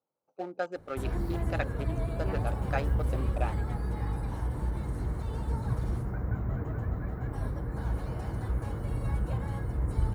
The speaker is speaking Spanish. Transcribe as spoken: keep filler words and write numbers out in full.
Puntas de proyectil características del Arcaico temprano.